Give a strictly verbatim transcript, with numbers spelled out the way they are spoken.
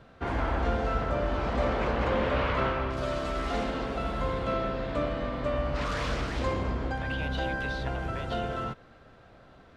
I can't shoot this son of a bitch.